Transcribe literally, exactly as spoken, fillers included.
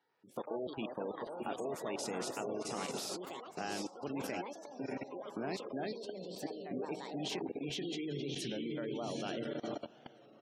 for all people, at all places, at all times. Um, what do you think? No? No? You should, you should tune into them very well. That is,